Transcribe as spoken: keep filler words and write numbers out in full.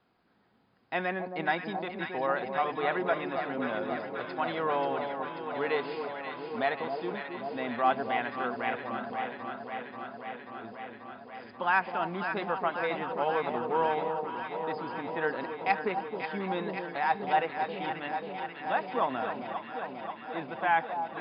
And then in, in nineteen fifty-four, as probably everybody in this room knows, a twenty-year-old British medical student named Roger Bannister ran a front. Splashed on newspaper front pages all over the world. This was considered an epic human athletic achievement. Less well known is the fact